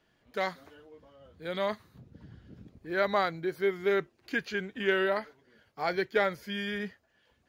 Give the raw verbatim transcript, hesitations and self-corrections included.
You know? Yeah, man, this is the kitchen area. As you can see,